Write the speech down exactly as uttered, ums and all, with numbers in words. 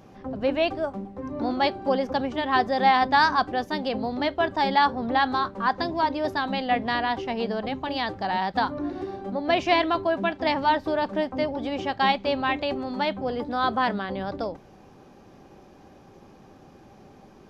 વિવેક Mumbai police commissioner હાજર રહ્યા હતા। આ પ્રસંગે મુંબઈ પર થયેલા હુમલામાં આતંકવાદીઓ સામે લડનારા શહીદોને પણ યાદ કરાયા હતા। મુંબઈ શહેરમાં કોઈ પણ તહેવાર સુરક્ષિત રીતે ઉજવી શકાય તે માટે મુંબઈ પોલીસનો આભાર માન્યો હતો।